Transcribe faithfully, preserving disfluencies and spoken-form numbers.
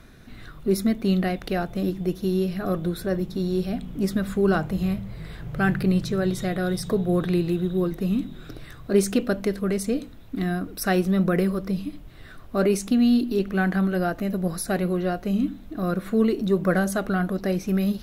और इसमें तीन टाइप के आते हैं, एक देखिए ये है और दूसरा देखिए ये है। इसमें फूल आते हैं प्लांट के नीचे वाली साइड और इसको बोर्ड लिली भी बोलते हैं। और इसके पत्ते थोड़े से साइज में बड़े होते हैं और इसकी भी एक प्लांट हम लगाते हैं तो बहुत सारे हो जाते हैं। और फूल जो बड़ा सा प्लांट होता है इसी में ही